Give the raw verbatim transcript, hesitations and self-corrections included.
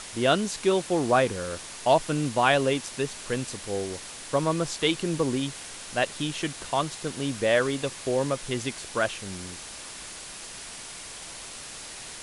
The unskillful writer often violates this principle from a mistaken belief that he should constantly vary the form of his expressions.